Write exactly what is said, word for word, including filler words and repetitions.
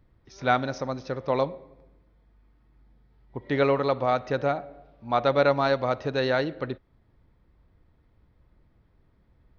ഇസ്ലാമിനെ സംബന്ധിച്ചിടത്തോളം കുട്ടികളോടുള്ള ബാധ്യത മതപരമായ ബാധ്യതയായി പഠി